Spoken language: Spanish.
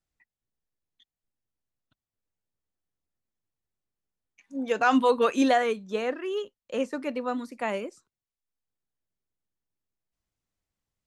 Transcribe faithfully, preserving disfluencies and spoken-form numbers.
Yo tampoco. ¿Y la de Jerry? ¿Eso qué tipo de música es?